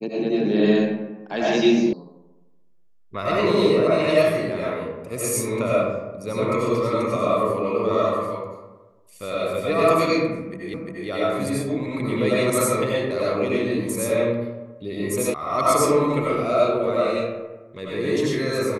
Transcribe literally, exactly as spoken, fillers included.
كاتب عايز. مع اني مع اني يا اخي يعني تحس ان انت زي ما انت قلت ان انت تعرفه ولا هو يعرفك. ف- فدي اعتقد ب- ب- يعني الفيسبوك ممكن يبين مثلا حته او غير الانسان للانسان عكس برضه ممكن الحلقات الواقعيه ما يبينش كده.